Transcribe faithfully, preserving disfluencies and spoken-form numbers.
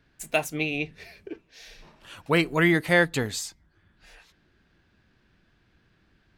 That's me. Wait, what are your characters?